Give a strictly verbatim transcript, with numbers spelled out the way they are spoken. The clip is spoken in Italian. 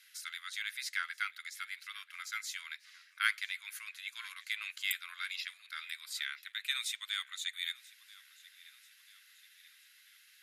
Sta l'evasione fiscale, tanto che è stata introdotta una sanzione anche nei confronti di coloro che non chiedono la ricevuta al negoziante, perché non si poteva proseguire così.